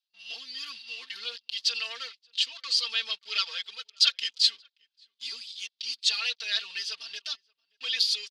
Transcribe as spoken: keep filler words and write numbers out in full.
म मेरो modular kitchen order छोटो समयमा पूरा भएकोमा चकित छु। यो यति चाँडै तयार हुनेछ भन्ने त मैले सोच